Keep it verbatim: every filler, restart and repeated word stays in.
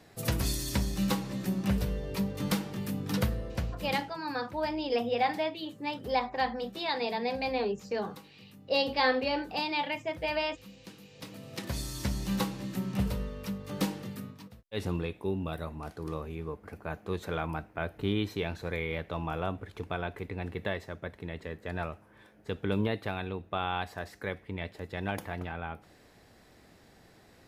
Que eran como más juveniles y eran de Disney, las transmitían, eran en Venevisión. En cambio en, en R C T V. Assalamualaikum warahmatullahi wabarakatuh. Selamat pagi, siang, sore, atau malam. Berjumpa lagi dengan kita sahabat Gini Aja Channel. Sebelumnya jangan lupa subscribe Gini Aja Channel dan nyalakan